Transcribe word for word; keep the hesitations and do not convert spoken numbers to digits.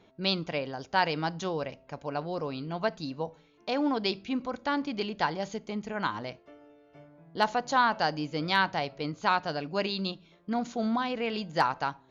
mentre l'altare maggiore, capolavoro innovativo, è uno dei più importanti dell'Italia settentrionale. La facciata, disegnata e pensata dal Guarini, non fu mai realizzata,